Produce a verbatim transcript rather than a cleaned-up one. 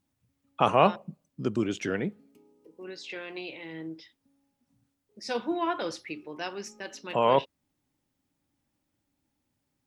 Uh, Uh-huh. The Buddhist journey. the Buddhist journey, and so who are those people? That was that's my Oh, question.